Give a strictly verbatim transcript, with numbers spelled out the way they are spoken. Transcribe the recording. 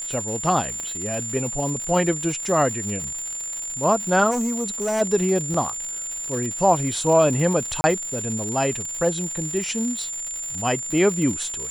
Several times he had been upon the point of discharging him, but now he was glad that he had not, for he thought he saw in him a type that in the light of present conditions might be of use to him.